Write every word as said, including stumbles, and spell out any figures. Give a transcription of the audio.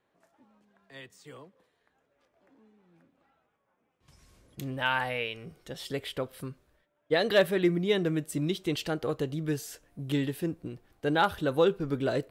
Ezio? Nein, das Schleckstopfen. Die Angreifer eliminieren, damit sie nicht den Standort der Diebesgilde finden. Danach La Volpe begleiten